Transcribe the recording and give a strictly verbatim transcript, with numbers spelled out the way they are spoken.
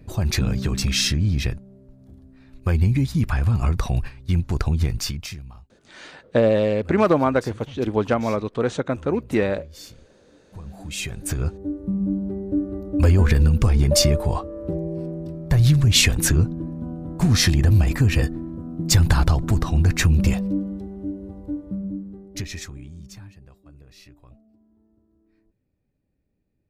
患者有近十亿人，每年约一百万儿童因不同眼疾致亡。Eh, prima domanda che rivolgiamo alla dottoressa Cantarutti è 关乎选择。没有人能断言结果，但因为选择，故事里的每个人将达到不同的终点。这是属于一家人的欢乐时光。